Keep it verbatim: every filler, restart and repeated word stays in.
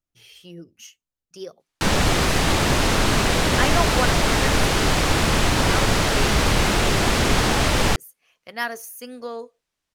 huge deal. I don't want to that not a single